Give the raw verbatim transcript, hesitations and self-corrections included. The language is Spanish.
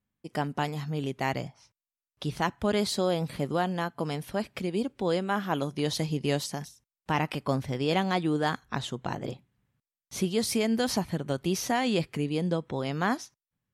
y campañas militares. Quizás por eso Enheduanna comenzó a escribir poemas a los dioses y diosas, para que concedieran ayuda a su padre. Siguió siendo sacerdotisa y escribiendo poemas